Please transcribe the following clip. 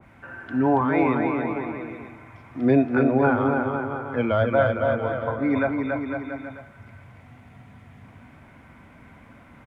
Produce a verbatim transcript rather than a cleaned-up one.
نوعين من أنواع العبادة والفضيلة.